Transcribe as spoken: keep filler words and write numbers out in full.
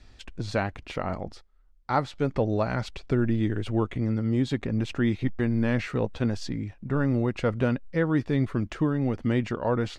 Zach Childs. I've spent the last thirty years working in the music industry here in Nashville, Tennessee, during which I've done everything from touring with major artists